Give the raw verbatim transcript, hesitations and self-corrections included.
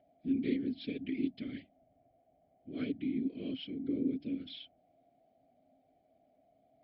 And David said to Ittai, "Why do you also go with us?"